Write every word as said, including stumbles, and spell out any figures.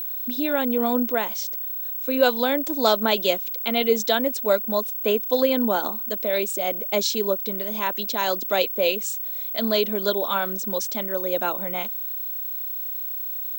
here on your own breast. For you have learned to love my gift, and it has done its work most faithfully and well, the fairy said, as she looked into the happy child's bright face, and laid her little arms most tenderly about her neck.